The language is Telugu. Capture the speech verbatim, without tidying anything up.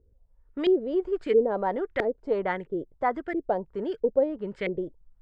మీ వీధి చిరునామాను టైప్ చేయడానికి తదుపరి పంక్తిని ఉపయోగించండి.